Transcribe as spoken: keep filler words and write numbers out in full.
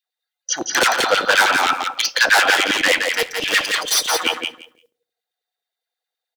Fu tratto dal brano il cadavere vivente delle Neostoli.